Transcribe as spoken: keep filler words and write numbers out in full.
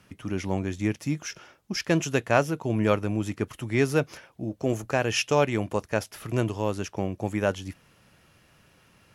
leituras longas de artigos, os Cantos da Casa, com o melhor da música portuguesa, o Convocar a História, um podcast de Fernando Rosas com convidados diferentes.